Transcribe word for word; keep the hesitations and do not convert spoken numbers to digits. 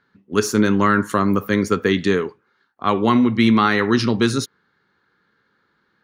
listen and learn from the things that they do. Uh, one would be my original business.